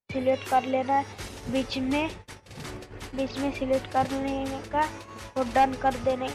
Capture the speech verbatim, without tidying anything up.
select कर लेना है, बीच में बीच में सिलेक्ट कर लेने का और डन कर देने